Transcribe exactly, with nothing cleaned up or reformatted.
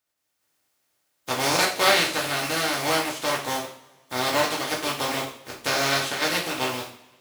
طب والله كويس، احنا عندنا هواية مشتركة اهو. انا برضو بحب البرمجة. انت شغال ايه في البرمجة؟